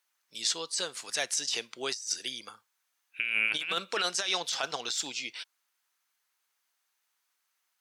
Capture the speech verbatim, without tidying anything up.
你说政府在之前不会死力吗？嗯，你们不能再用传统的数据。